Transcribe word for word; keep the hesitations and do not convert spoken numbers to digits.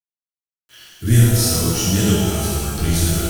Viac sa už nedokážeme prizerať.